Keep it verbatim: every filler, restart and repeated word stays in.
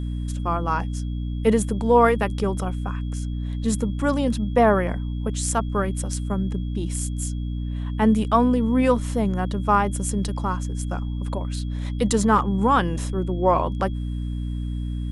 of our lives. It is the glory that gilds our facts. It is the brilliant barrier which separates us from the beasts. And the only real thing that divides us into classes, though, of course. It does not run through the world like